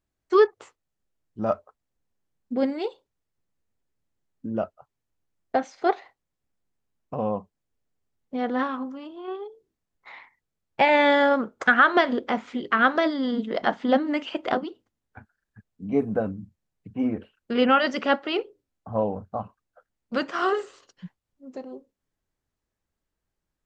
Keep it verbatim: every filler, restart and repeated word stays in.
توت. لا. بني. لا. اصفر. اه. يا لهوي. آم، عمل أفل... عمل افلام نجحت قوي. جدا. كتير. ليوناردو دي كابريو. هو صح. بتهزر.